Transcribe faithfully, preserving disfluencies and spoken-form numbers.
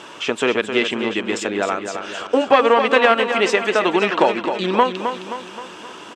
Ascensore per dieci minuti e via salita l'ansia. Un povero uomo italiano infine si è infettato con il Covid. Il mondo